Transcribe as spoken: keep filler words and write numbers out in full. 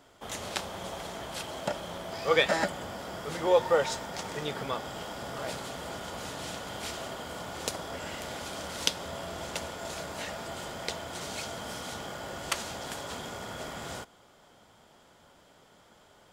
Okay, let me go up first, then you come up. Alright.